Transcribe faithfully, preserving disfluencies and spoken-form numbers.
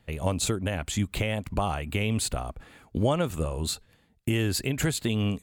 on certain apps. You can't buy GameStop. One of those is interesting